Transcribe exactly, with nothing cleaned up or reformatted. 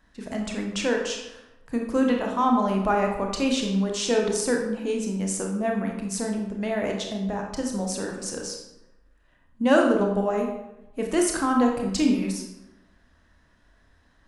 of entering church, concluded a homily by a quotation which showed a certain haziness of memory concerning the marriage and baptismal services. "No, little boy, if this conduct continues,